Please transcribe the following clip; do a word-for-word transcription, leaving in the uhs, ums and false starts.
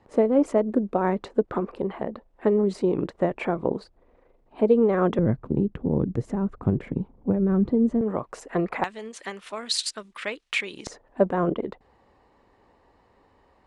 So they said goodbye to the Pumpkinhead and resumed their travels, heading now directly toward the South Country, where mountains and rocks and caverns and forests of great trees abounded.